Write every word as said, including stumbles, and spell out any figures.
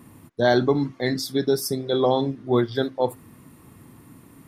The album ends with a sing-along version of